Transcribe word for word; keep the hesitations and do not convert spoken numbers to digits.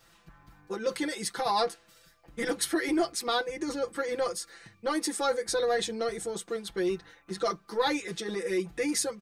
But looking at his card, he looks pretty nuts, man. He does look pretty nuts. ninety-five acceleration, ninety-four sprint speed. He's got great agility, decent